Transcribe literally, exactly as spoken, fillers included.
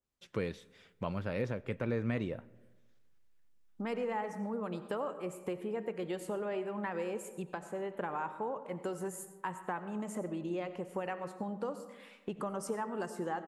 Pues vamos a esa. ¿Qué tal es Mérida? Mérida es muy bonito. Este, fíjate que yo solo he ido una vez y pasé de trabajo, entonces hasta a mí me serviría que fuéramos juntos y conociéramos la ciudad